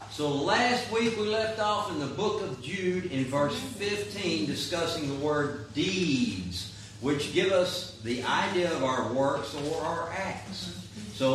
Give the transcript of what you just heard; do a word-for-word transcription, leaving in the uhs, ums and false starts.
So last week we left off in the book of Jude in verse fifteen, discussing the word deeds, which give us the idea of our works or our acts.